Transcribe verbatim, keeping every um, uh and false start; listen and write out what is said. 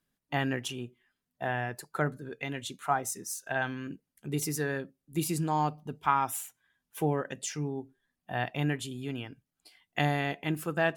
energy uh, to curb the energy prices. Um, this is a this is not the path for a true uh, energy union, uh, and for that